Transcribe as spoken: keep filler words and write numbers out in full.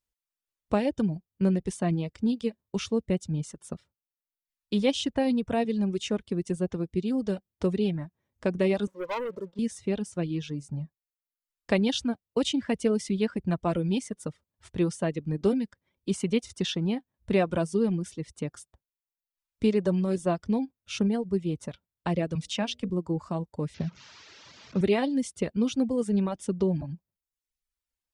Поэтому на написание книги ушло пять месяцев. И я считаю неправильным вычеркивать из этого периода то время, когда я развивала другие сферы своей жизни. Конечно, очень хотелось уехать на пару месяцев в приусадебный домик и сидеть в тишине, преобразуя мысли в текст. Передо мной за окном шумел бы ветер, а рядом в чашке благоухал кофе. В реальности нужно было заниматься домом.